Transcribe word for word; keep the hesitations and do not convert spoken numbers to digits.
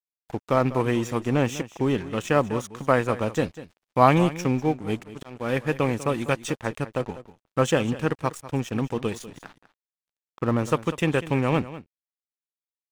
국가안보회의 십구일 러시아 모스크바에서 가진 왕이 중국 외교부장과의 회동에서 이같이 밝혔다고 러시아 인테르팍스 통신은 보도했습니다. 그러면서 푸틴 대통령은